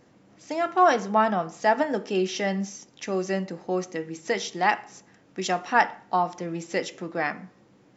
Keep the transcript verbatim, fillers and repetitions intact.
Singapore is one of seven locations chosen to host the research labs which are part of the research programme